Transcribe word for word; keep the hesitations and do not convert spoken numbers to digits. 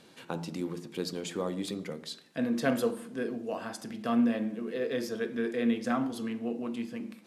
and to deal with the prisoners who are using drugs. And in terms of the, what has to be done then, is there any examples? I mean, what, what do you think